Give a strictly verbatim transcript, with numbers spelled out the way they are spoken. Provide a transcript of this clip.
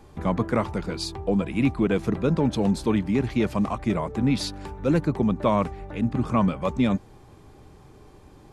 kan bekragtig is. Onder hierdie kode verbind ons ons tot die weergee van akkurate nuus, billike kommentaar en programme wat nie aan